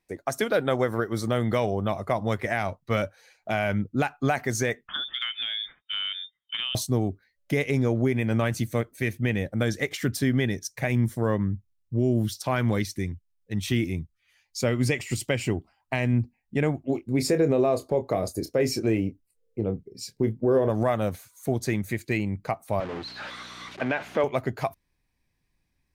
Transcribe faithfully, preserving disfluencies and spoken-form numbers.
I still don't know whether it was an own goal or not. I can't work it out. But um, La- Lacazette, Arsenal getting a win in the ninety-fifth minute, and those extra two minutes came from Wolves time wasting and cheating. So it was extra special. And, you know, we said in the last podcast, it's basically, you know, it's, we, we're on a run of fourteen, fifteen cup finals. And that felt like a cup